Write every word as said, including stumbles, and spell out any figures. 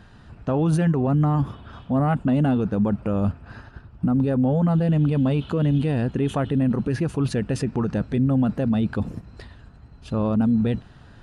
Thousand one one not nine ಆಗುತ್ತೆ. But ನಮಗೆ ಮೌನದೇ ನಿಮಗೆ ಮೈಕು ನಿಮಗೆ ತ್ರೀ ಫಾರ್ಟಿ ನೈನ್ ರುಪೀಸ್ಗೆ ಫುಲ್ ಸೆಟ್ಟೇ ಸಿಕ್ಬಿಡುತ್ತೆ, ಪಿನ್ನು ಮತ್ತು ಮೈಕು. ಸೊ ನಮ್ಗೆ ಬೆಟ್